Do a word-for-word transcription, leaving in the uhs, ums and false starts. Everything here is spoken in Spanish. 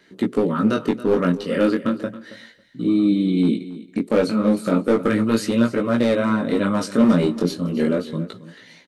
tipo banda, tipo ranchero, ¿se cuenta? Y, y por eso no me gustaba. Pero por ejemplo, sí en la primaria era, era más calmadito, según yo, el asunto.